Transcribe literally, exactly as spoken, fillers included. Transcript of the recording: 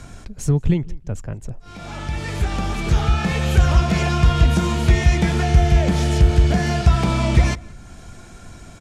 So klingt das Ganze.